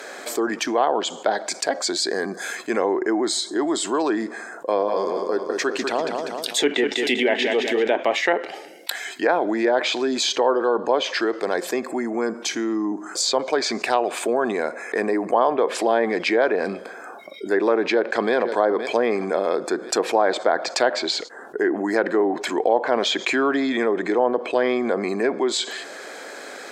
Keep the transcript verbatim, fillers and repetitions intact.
thirty-two hours back to Texas, and you know it was it was really uh, a, a tricky time. So did did you actually go through with that bus trip? Yeah, we actually started our bus trip, and I think we went to someplace in California, and they wound up flying a jet in. They let a jet come in, a private plane, uh, to, to fly us back to Texas. It, we had to go through all kind of security, you know, to get on the plane. I mean, it was